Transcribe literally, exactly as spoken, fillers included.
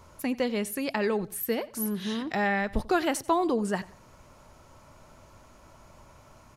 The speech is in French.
s'intéresser à l'autre sexe mm-hmm. euh, pour correspondre aux attentes